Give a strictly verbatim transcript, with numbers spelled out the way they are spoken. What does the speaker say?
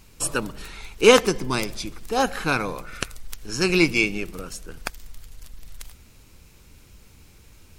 Этот мальчик так хорош, загляденье просто.